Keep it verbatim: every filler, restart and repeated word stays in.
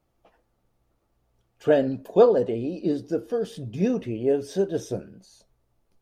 Tranquility is the first duty of citizens.